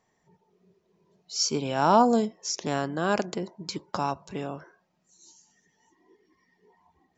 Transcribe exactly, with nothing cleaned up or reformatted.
сериалы с леонардо ди каприо